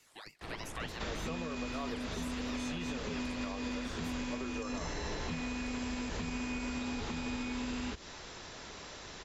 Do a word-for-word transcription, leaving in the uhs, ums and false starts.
Some are monogamous, seasonally monogamous, others are not.